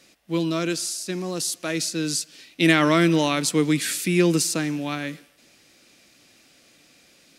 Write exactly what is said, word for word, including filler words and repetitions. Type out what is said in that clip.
we'll notice similar spaces in our own lives where we feel the same way.